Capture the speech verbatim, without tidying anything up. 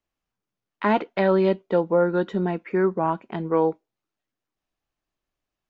Add Elliot Delbergo to my Pure Rock and Roll